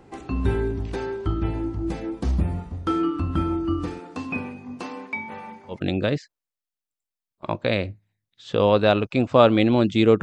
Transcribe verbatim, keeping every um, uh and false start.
Opening, guys. Okay. So they are looking for minimum zero